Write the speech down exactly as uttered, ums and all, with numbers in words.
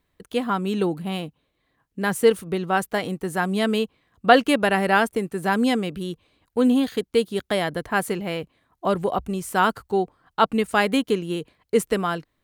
کے حامی لوگ ہیں نہ صرف بالواسطہ انتظامیہ میں بلکہ براہ راست انتظامیہ میں بھی انہیں خطے کی قیادت حاصل ہے اور وہ اپنی ساکھ کو اپنے فائدے کے لیے استعمال